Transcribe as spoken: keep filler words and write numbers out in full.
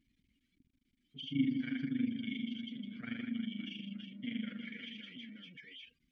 She is actively engaged in private mediation and arbitration.